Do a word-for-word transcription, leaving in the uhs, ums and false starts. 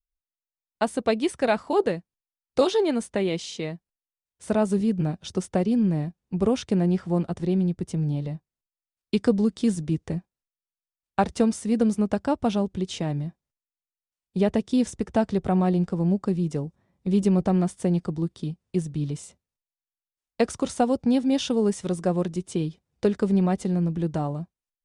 А сапоги-скороходы тоже не настоящие. Сразу видно, что старинные, брошки на них вон от времени потемнели. И каблуки сбиты. Артем с видом знатока пожал плечами. Я такие в спектакле про маленького Мука видел, видимо, там на сцене каблуки избились. Экскурсовод не вмешивалась в разговор детей, только внимательно наблюдала.